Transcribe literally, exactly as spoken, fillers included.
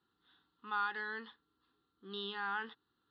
modern, neon,